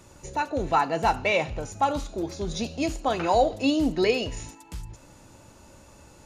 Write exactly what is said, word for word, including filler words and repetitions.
Está com vagas abertas para os cursos de espanhol e inglês.